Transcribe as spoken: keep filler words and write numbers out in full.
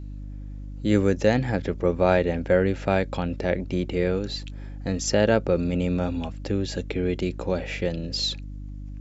You would then have to provide and verify contact details and set up A minimum of two security questions.